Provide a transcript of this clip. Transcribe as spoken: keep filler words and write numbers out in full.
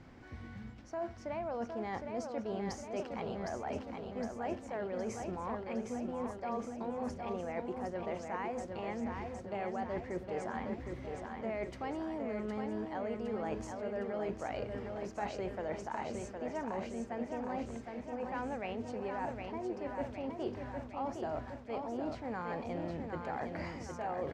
So today we're looking at Mister Beam's Stick Anywhere light. These lights are really small and can be installed almost anywhere because of their size and their weatherproof design. They're twenty lumen L E D lights, so they're really bright, especially for their size. These are motion sensing lights, and we found the range to be about ten to fifteen feet. Also, they only turn on in the dark, so